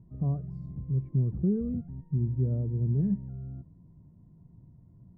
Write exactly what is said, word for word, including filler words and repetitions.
pots much more clearly. You've got one there.